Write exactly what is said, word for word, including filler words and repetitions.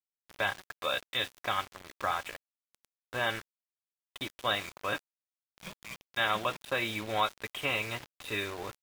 back, but it's gone from your project. Then, keep playing the clip. Now, let's say you want the king to